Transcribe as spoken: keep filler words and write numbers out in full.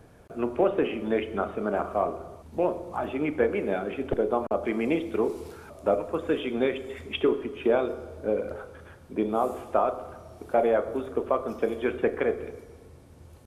Nu poți să jignești în asemenea hal. Bun, a jignit pe mine, a jignit pe doamna prim-ministru, dar nu poți să jignești niște oficiali uh, din alt stat care îi acuz că fac înțelegeri secrete.